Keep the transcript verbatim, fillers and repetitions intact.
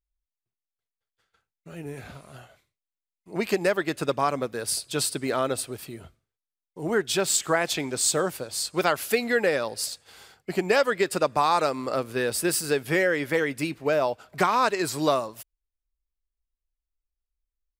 Right? We can never get to the bottom of this, just to be honest with you. We're just scratching the surface with our fingernails. We can never get to the bottom of this. This is a very, very deep well. God is love.